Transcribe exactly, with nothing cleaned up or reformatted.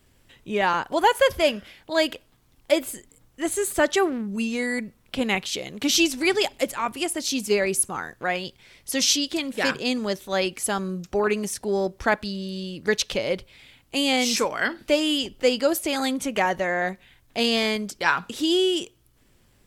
Yeah. Well, that's the thing. Like, it's this is such a weird connection because she's really it's obvious that she's very smart, right? So she can fit yeah. in with like some boarding school preppy rich kid, and sure they they go sailing together, and yeah he